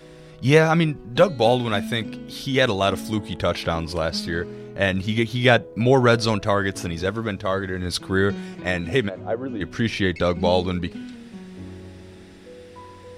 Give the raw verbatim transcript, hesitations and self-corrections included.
Yeah, I mean, Doug Baldwin, I think he had a lot of fluky touchdowns last year, and he he got more red zone targets than he's ever been targeted in his career. And hey, man, I really appreciate Doug Baldwin. Be-